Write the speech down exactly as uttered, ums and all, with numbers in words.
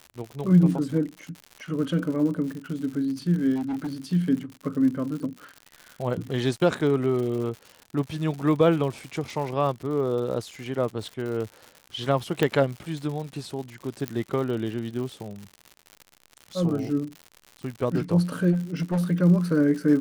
Donc non, Oui, pas donc au forcément. final, tu, tu le retiens comme vraiment comme quelque chose de positif et de positif et du coup pas comme une perte de temps. Ouais, et j'espère que le l'opinion globale dans le futur changera un peu euh, à ce sujet-là, parce que j'ai l'impression qu'il y a quand même plus de monde qui sont du côté de l'école. Les jeux vidéo sont, Ah bah sont, je, sont une perte de je temps. pense très, je pense très clairement que ça, que ça,